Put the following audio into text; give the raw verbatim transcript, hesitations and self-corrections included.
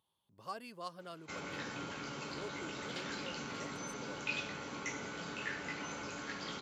భారీ వాహనాలు పట్టేందుకు రోడ్లు వెడల్పుగా ఉండేలా చూసుకోవాలి.